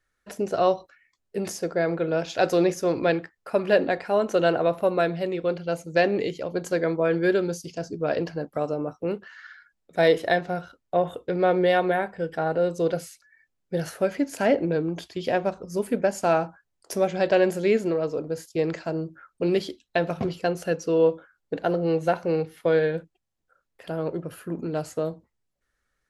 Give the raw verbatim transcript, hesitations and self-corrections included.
Letztens auch Instagram gelöscht. Also nicht so meinen kompletten Account, sondern aber von meinem Handy runter, dass wenn ich auf Instagram wollen würde, müsste ich das über Internetbrowser machen, weil ich einfach auch immer mehr merke gerade, so dass mir das voll viel Zeit nimmt, die ich einfach so viel besser zum Beispiel halt dann ins Lesen oder so investieren kann und nicht einfach mich die ganze Zeit so mit anderen Sachen voll, keine Ahnung, überfluten lasse.